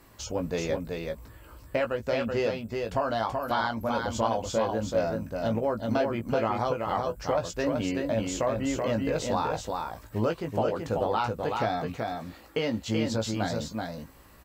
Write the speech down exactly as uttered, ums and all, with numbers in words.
one did. One did. Everything, Everything did, did turn out turn fine out when fine it was all said and done. And, and Lord, and may we put our hope, our trust in you and serve you in this life. Looking forward to the life to come. In Jesus' name.